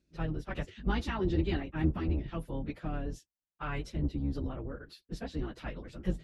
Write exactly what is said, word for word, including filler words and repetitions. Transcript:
title of this podcast. My challenge, and again, I, I'm finding it helpful because I tend to use a lot of words, especially on a title or something, because